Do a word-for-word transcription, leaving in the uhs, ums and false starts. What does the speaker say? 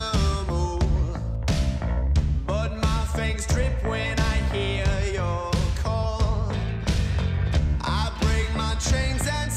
But my fangs trip when I hear your call. I break my chains and